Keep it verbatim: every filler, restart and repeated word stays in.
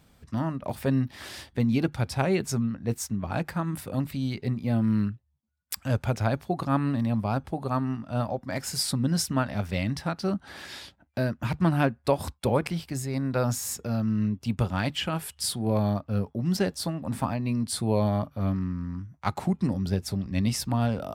Ne? Und auch wenn, wenn jede Partei jetzt im letzten Wahlkampf irgendwie in ihrem äh, Parteiprogramm, in ihrem Wahlprogramm äh, Open Access zumindest mal erwähnt hatte, äh, hat man halt doch deutlich gesehen, dass ähm, die Bereitschaft zur äh, Umsetzung und vor allen Dingen zur ähm, akuten Umsetzung, nenne ich es mal,